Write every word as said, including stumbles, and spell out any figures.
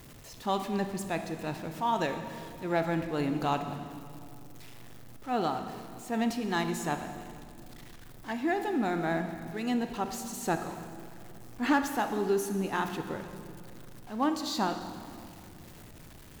It's told from the perspective of her father, the Reverend William Godwin. Prologue, seventeen ninety-seven. I hear the murmur, bring in the pups to suckle. Perhaps that will loosen the afterbirth. I want to shout,